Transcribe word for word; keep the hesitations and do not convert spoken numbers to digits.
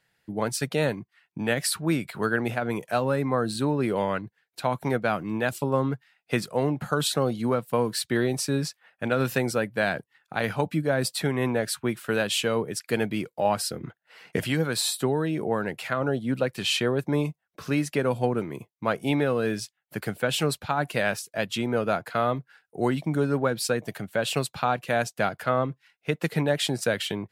Once again, next week, we're going to be having L A Marzulli on talking about Nephilim, his own personal U F O experiences, and other things like that. I hope you guys tune in next week for that show. It's going to be awesome. If you have a story or an encounter you'd like to share with me, please get a hold of me. My email is theconfessionalspodcast at gmail dot com, or you can go to the website, the confessionals podcast dot com, hit the connection section,